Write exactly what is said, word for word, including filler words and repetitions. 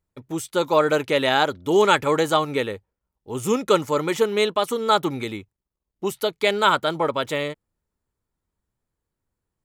पुस्तक ऑर्डर केल्यार दोन आठवडे जावन गेले, अजून कन्फर्मेशन मेल पासून ना तुमगेली. पुस्तक केन्ना हातांत पडपाचें?